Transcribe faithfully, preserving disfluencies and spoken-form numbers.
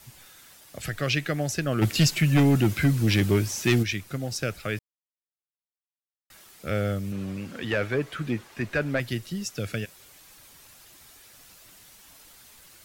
Enfin, quand j'ai commencé dans le petit studio de pub où j'ai bossé, où j'ai commencé à travailler, euh, il y avait tous des, des tas de maquettistes. Enfin, il y a